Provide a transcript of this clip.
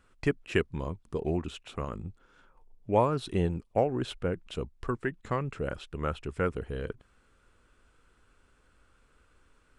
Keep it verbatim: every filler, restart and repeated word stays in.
Tip Chipmunk, the oldest son, was in all respects a perfect contrast to Master Featherhead.